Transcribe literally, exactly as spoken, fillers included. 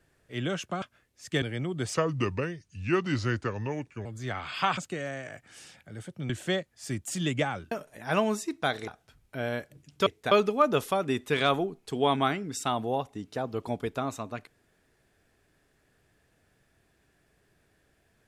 Et là, je pense, ce qu'elle Renault de salle de bain, il y a des internautes qui ont dit « Ah, ah, ce qu'elle a fait un effet, c'est illégal. » Allons-y par étapes. Euh, tu as le droit de faire des travaux toi-même sans voir tes cartes de compétences en tant que...